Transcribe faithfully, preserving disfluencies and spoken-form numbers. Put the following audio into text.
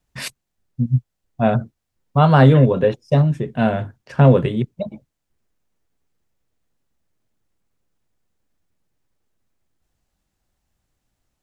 嗯，呃妈妈用我的香水，呃，穿我的衣服。